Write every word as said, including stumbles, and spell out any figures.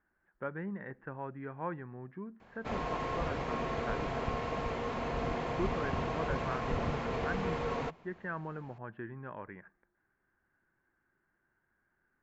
و بین اتحادیه‌های موجود سه تا ساختار اساسی تعریف شده. دو تا اتحاد از مردمان من اینجا، یکی هم مال مهاجرین آریان.